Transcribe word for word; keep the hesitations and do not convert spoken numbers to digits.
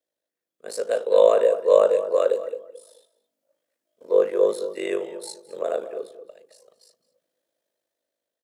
Mas a da glória, glória, glória a Deus. Glorioso Deus e maravilhoso Pai.